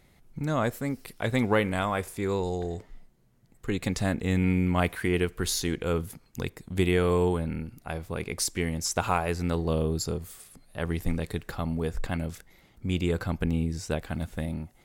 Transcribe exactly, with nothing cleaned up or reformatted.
No, I think I think right now I feel pretty content in my creative pursuit of like video, and I've like experienced the highs and the lows of everything that could come with kind of media companies, that kind of thing.